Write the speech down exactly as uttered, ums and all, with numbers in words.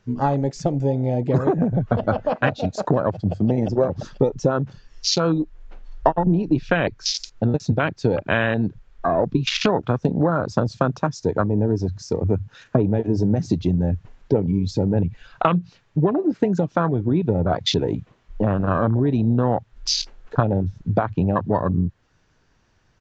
I make something, uh, Gary. Actually, it's quite often for me as well. But um, so I'll mute the effects and listen back to it, and I'll be shocked. I think, wow, it sounds fantastic. I mean, there is a sort of a, hey, maybe there's a message in there. Don't use so many. Um, one of the things I found with reverb, actually, and I'm really not kind of backing up what I'm